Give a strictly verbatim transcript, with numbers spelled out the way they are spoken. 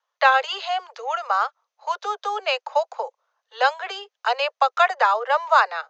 ટાળી હેમ ધૂળમાં હુતુતુ ને ખોખો લંગડી અને પકડદાવ રમવાના.